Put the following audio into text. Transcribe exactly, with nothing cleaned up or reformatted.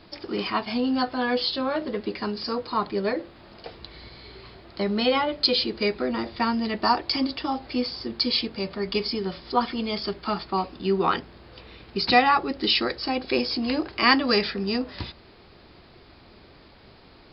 that we have hanging up in our store that have become so popular. They're made out of tissue paper, and I've found that about ten to twelve pieces of tissue paper gives you the fluffiness of puffball that you want. You start out with the short side facing you and away from you.